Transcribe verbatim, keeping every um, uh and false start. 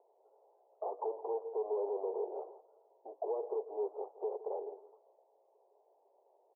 Ha compuesto nueve novelas y cuatro piezas teatrales.